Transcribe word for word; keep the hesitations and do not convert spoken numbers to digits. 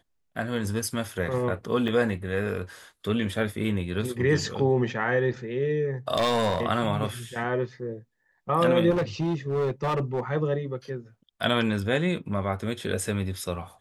انا بالنسبه لي اسمها فراخ، اه، هتقول لي بقى نجر، تقول لي مش عارف ايه نجرسكو بتبقى. نجريسكو مش عارف ايه. اه انا ما شيش مش اعرفش. عارف ايه. اه، انا يقعد يقول لك ب... شيش وطرب وحاجات غريبة كده. انا بالنسبه لي ما بعتمدش الاسامي دي بصراحه.